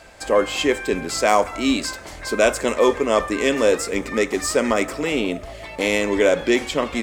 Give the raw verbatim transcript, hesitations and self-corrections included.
start shifting to southeast. So that's going to open up the inlets and make it semi-clean, and we're going to have big chunky